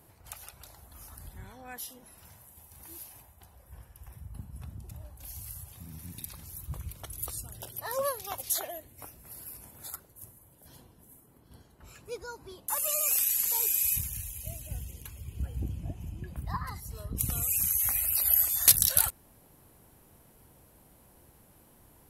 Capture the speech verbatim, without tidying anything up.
Now washing. I want that turn. There's gonna be other things. There's gonna be like, ah, slow, slow.